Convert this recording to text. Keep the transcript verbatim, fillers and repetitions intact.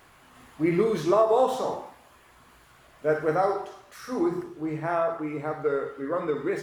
We lose love also. That without truth, we have we have the we run the risk